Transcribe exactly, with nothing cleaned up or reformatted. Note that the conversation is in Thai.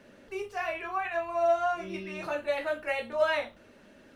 ดีใจด้วยนะมึงยินดีคอนเกรสคอนเกรสด้วย